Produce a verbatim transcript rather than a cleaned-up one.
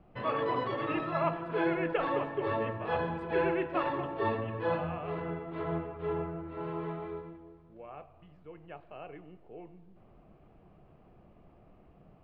Qua bisogna fare un conto.